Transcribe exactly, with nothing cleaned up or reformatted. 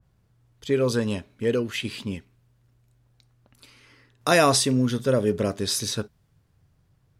Přirozeně, jedou všichni. A já si můžu teda vybrat, jestli se